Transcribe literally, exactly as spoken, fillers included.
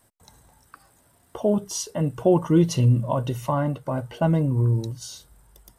Ports and port routing are defined by plumbing rules.